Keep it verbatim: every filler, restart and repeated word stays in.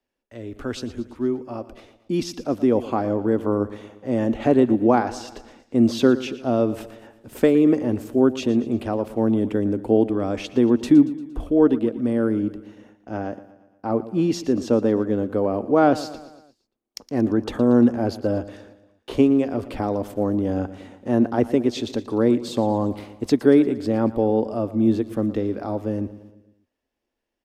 a person who grew up east of the Ohio River and headed west in search of fame and fortune in California during the gold rush. They were too poor to get married uh, out east, and so they were going to go out west and return as the King of California. And I think it's just a great song. It's a great example of music from Dave Alvin.